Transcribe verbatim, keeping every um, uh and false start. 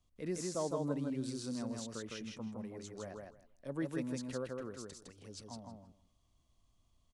It is seldom that he uses an illustration from what he has read. Everything is characteristically his own.